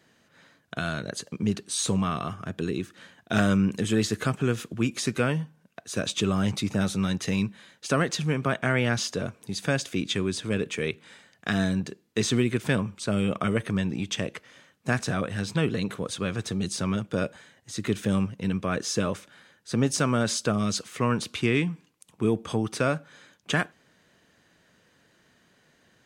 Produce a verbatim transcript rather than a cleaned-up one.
Uh, that's Midsommar, I believe. Um, it was released a couple of weeks ago. So that's July twenty nineteen. It's directed and written by Ari Aster, whose first feature was Hereditary. And it's a really good film. So I recommend that you check that out. It has no link whatsoever to Midsommar, but it's a good film in and by itself. So Midsommar stars Florence Pugh, Will Poulter, Jack